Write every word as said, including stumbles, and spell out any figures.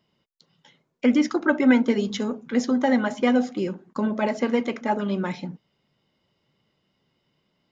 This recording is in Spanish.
El disco propiamente dicho resulta demasiado frío como para ser detectado en la imagen.